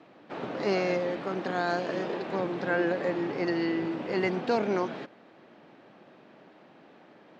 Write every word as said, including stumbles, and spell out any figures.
eh, contra, eh, contra el, el- el- el entorno.